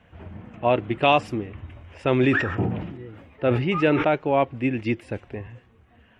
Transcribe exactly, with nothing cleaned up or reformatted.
और विकास में सम्मिलित हो, तभी जनता को आप दिल जीत सकते हैं।